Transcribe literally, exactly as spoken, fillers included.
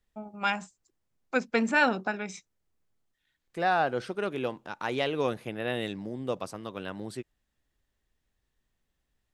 más, pues pensado, tal vez. Claro, yo creo que lo, hay algo en general en el mundo pasando con la música